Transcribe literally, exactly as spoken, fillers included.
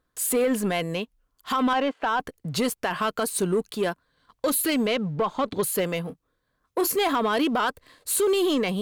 Salesman ने हमारे साथ जिस तरह का सुलूक किया उससे मैं बहुत गुस्से में हूँ। उसने हमारी बात सुनी ही नहीं